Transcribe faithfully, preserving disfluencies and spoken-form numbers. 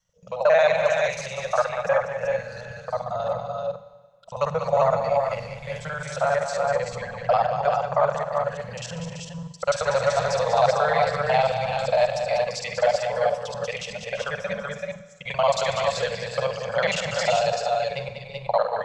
Okay, see it's from a little bit more on the user side, side of your project, project mission, especially when it comes to the library, you have that N X T representation of everything. You can also use it as a information side,